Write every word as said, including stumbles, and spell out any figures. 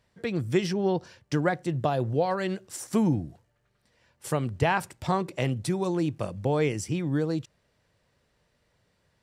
Visual directed by Warren Fu from Daft Punk and Dua Lipa. Boy, is he really...